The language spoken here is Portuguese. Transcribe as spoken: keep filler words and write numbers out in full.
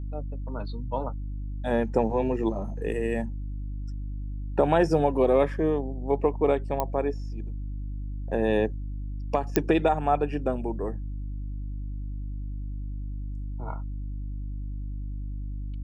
Dá tempo pra mais um, vamos lá. É, então vamos lá. É... Então, mais uma agora. Eu acho que eu vou procurar aqui uma parecida. É... Participei da Armada de Dumbledore. Ah.